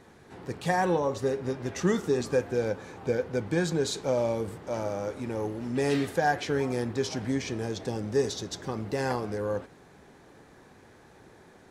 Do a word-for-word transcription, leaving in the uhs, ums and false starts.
The catalogs, the, the, the truth is that the, the, the business of, uh, you know, manufacturing and distribution has done this. It's come down. There are